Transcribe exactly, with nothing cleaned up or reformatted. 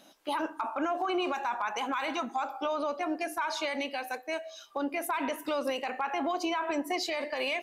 कि हम अपनों को ही नहीं बता पाते, हमारे जो बहुत क्लोज होते हैं उनके साथ शेयर नहीं कर सकते, उनके साथ डिस्क्लोज नहीं कर पाते, वो चीज आप इनसे शेयर करिए